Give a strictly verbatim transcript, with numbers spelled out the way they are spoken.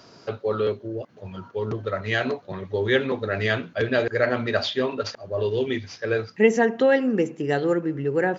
el pueblo de Cuba, con el pueblo ucraniano, con el gobierno ucraniano. Hay una gran admiración de Volodymyr Zelensky. Resaltó el investigador bibliográfico